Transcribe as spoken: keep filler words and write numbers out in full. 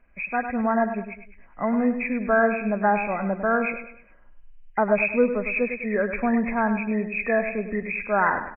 slept in one of the only two berths in the vessel, and the berths of a sloop of sixty or twenty tons need scarcely be described.